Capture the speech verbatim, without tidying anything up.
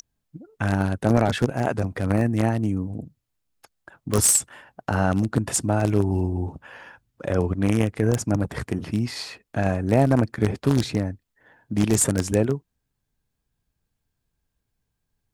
آه تامر عاشور اقدم كمان يعني و... بص، آه ممكن تسمع له اغنيه كده اسمها ما تختلفيش. آه لا انا ما كرهتوش يعني، دي لسه نازله له.